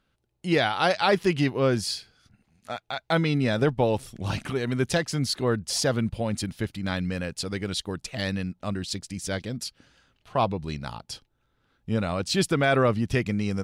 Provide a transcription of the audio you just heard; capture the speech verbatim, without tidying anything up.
Yeah, I, I think it was I, – I mean, yeah, they're both likely. I mean, the Texans scored seven points in fifty-nine minutes. Are they going to score ten in under sixty seconds? Probably not. You know, it's just a matter of you take a knee in the